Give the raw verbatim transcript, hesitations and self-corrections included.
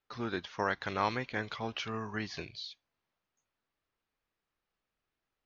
included for economic and cultural reasons.